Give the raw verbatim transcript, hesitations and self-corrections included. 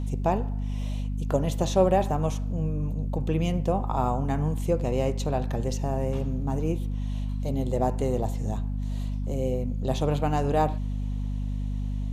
principal, y con estas obras damos un cumplimiento a un anuncio que había hecho la alcaldesa de Madrid en el debate de la ciudad. Eh, las obras van a durar